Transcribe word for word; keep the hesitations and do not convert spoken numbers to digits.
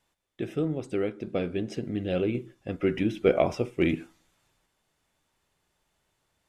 The film was directed by Vincent Minnelli and produced by Arthur Freed.